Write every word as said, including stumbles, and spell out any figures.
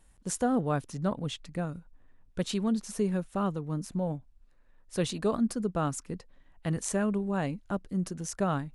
The star wife did not wish to go, but she wanted to see her father once more. So she got into the basket, and it sailed away up into the sky